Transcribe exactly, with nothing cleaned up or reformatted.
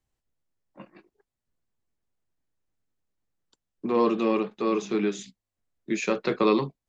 Doğru doğru doğru söylüyorsun. Gülşah'ta kalalım.